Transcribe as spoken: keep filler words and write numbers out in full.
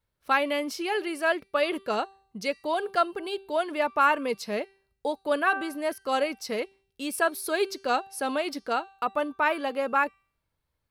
financial result पढ़ि कऽ जे कोन कम्पनी कोन व्यापारमे छै, ओ कोना बिजनेस करैत छै, ईसब सोचि कऽ समझि कऽ अपन पाइ लगयबाक